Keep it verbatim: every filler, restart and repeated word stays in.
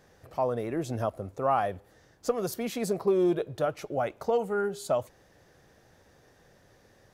pollinators and help them thrive. Some of the species include Dutch white clover, self